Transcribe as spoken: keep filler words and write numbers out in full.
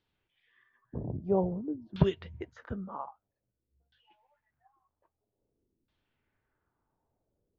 Your woman's wit hits the mark.